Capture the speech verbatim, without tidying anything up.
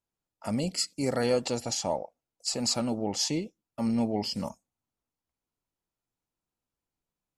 Amics i rellotges de sol, sense núvols sí, amb núvols no.